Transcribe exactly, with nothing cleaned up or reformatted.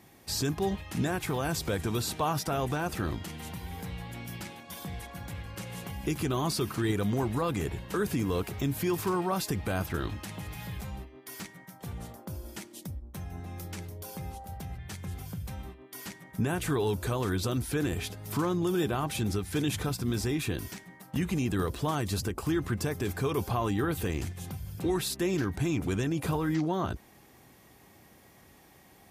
Simple, natural aspect of a spa-style bathroom. It can also create a more rugged, earthy look and feel for a rustic bathroom. Natural oak color is unfinished for unlimited options of finish customization. You can either apply just a clear protective coat of polyurethane or stain or paint with any color you want.